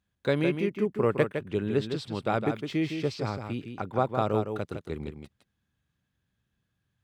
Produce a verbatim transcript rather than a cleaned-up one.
Committee to protect Journalists مُطٲبِق چھِ شےٚ صحافی اغوا کارو قتل کٔرمٕتۍ۔